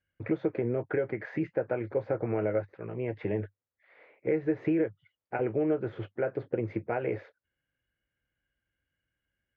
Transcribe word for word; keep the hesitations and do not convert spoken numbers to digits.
incluso que no creo que exista tal cosa como la gastronomía chilena. Es decir, algunos de sus platos principales